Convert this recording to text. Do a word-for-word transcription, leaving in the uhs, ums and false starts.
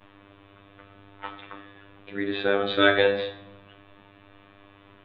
Three to seven seconds.